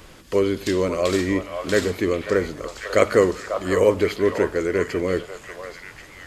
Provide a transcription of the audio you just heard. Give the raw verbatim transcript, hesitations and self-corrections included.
pozitivan, ali i negativan predznak. Kakav je ovdje slučaj kada je reč o moje